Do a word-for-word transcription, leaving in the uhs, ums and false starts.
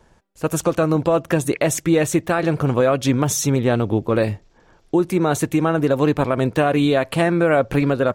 State ascoltando un podcast di S B S Italian, con voi oggi Massimiliano Gugole. Ultima settimana di lavori parlamentari a Canberra prima della